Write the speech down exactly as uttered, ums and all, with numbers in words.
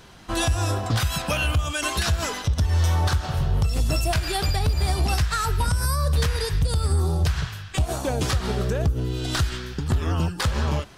What do you want me to do? Let me tell you, baby, what I want you to do. Dance to the dead.